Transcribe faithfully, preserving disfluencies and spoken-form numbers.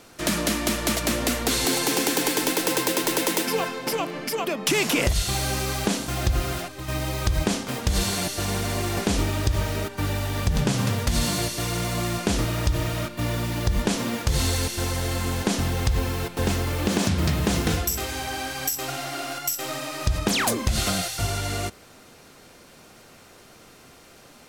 Kick it!